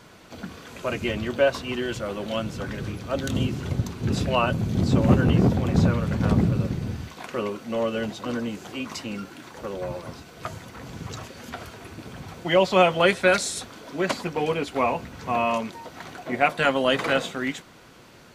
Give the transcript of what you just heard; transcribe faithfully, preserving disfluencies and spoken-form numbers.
But again, your best eaters are the ones that are going to be underneath the slot. So underneath twenty-seven and a half for the for the northerns, underneath eighteen for the walleyes. We also have life vests with the boat as well. Um, you have to have a life vest for each